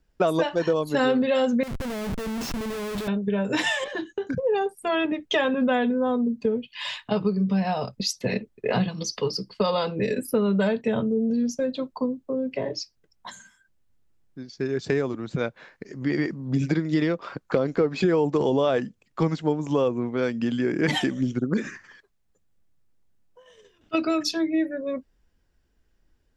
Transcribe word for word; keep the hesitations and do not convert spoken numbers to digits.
Sen, Anlatmaya devam sen ediyorum. biraz bekle, ben işini yoracağım biraz. Biraz sonra deyip kendi derdini anlatıyor. Ha, bugün bayağı işte aramız bozuk falan diye sana dert yandığını düşünsene, çok komik olur gerçekten. Şey, şey olur mesela, bir bir bildirim geliyor. Kanka bir şey oldu, olay. Konuşmamız lazım falan geliyor şey bildirimi. Bak onu çok iyi dedin.